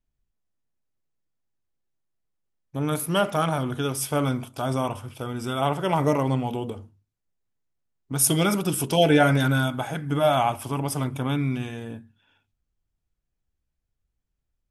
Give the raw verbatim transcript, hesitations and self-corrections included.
انا سمعت عنها قبل كده، بس فعلا كنت عايز اعرف هي بتعمل ازاي. على فكره انا هجرب انا الموضوع ده. بس بمناسبه الفطار، يعني انا بحب بقى على الفطار مثلا كمان.